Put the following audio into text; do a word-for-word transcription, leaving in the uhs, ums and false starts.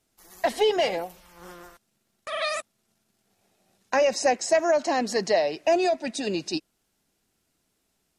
A female. I have sex several times a day. Any opportunity.